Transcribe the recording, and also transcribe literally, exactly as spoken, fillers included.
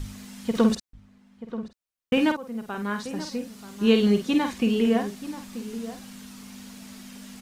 Και τον και τον πριν από την Επανάσταση, η ελληνική ναυτιλία